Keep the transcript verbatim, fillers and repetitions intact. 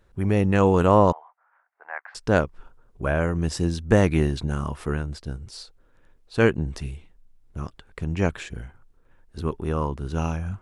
We may know it all. The next step, where Missus Begg is now, for instance. Certainty, not conjecture, is what we all desire.